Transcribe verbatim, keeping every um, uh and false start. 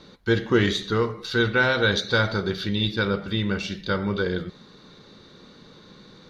Per questo Ferrara è stata definita la prima città moderna.